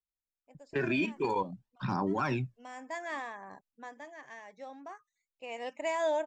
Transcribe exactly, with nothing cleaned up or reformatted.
Qué Entonces ellos rico. mandan a, Hawái. mandan a, mandan a, a Yomba, que era el creador,